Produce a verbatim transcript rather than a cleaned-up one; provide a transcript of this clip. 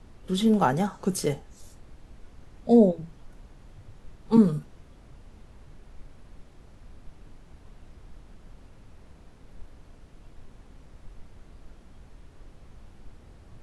누시는 거 아니야? 그치? 어, 응.